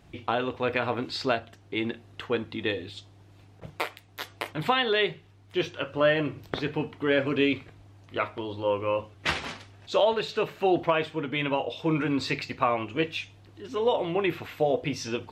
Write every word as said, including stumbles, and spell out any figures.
I look like I haven't slept in twenty days. And finally, just a plain zip-up grey hoodie, Yak Wills logo. So all this stuff full price would have been about one hundred and sixty pounds, which is a lot of money for four pieces of